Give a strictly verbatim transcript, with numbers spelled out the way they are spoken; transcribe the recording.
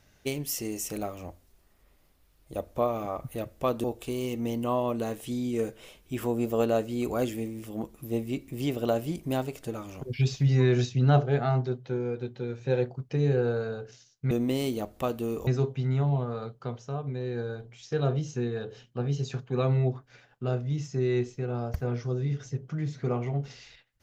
Game, c'est c'est l'argent. Il n'y a pas, y a pas de ok, mais non, la vie, euh, il faut vivre la vie. Ouais, je vais vivre, vais vi- vivre la vie, mais avec de l'argent. Je suis, je suis navré hein, de te, de te faire écouter euh, mes, Mais il n'y a pas de mes opinions euh, comme ça, mais euh, tu sais, la vie, c'est, la vie, c'est surtout l'amour. La vie, c'est, c'est la, c'est la joie de vivre, c'est plus que l'argent.